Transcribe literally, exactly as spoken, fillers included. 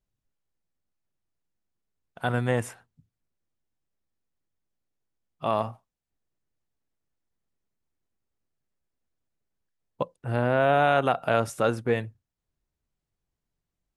انا ناسا. اه. آه لا يا اسطى، اسباني.